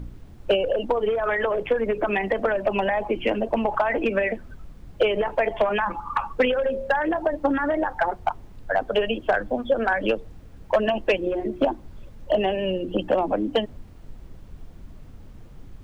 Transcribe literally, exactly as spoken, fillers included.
Eh, él podría haberlo hecho directamente, pero él tomó la decisión de convocar y ver eh, las personas, priorizar las personas de la casa, para priorizar funcionarios con experiencia en el sistema penitenciario.